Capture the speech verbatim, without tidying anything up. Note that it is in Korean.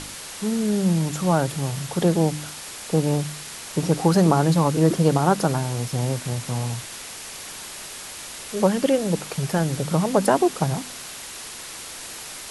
음, 좋아요, 좋아요. 그리고 되게 요새 고생 많으셔가지고 일 되게 많았잖아요, 요새. 그래서 한번 해드리는 것도 괜찮은데, 그럼 한번 짜볼까요?